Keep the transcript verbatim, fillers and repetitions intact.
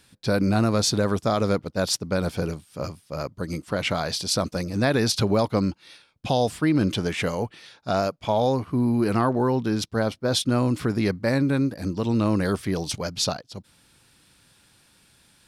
to, none of us had ever thought of it, but that's the benefit of, of uh, bringing fresh eyes to something. And that is to welcome Paul Freeman to the show. Uh, Paul, who in our world is perhaps best known for the Abandoned and Little Known Airfields website. So